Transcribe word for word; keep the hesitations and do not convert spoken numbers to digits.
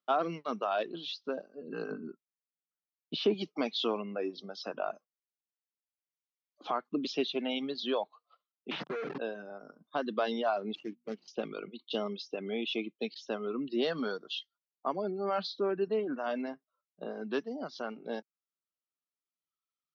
yarına dair işte e, işe gitmek zorundayız mesela. Farklı bir seçeneğimiz yok. İşte e, hadi ben yarın işe gitmek istemiyorum, hiç canım istemiyor, işe gitmek istemiyorum diyemiyoruz. Ama üniversite öyle değildi. Hani e, dedin ya sen, e,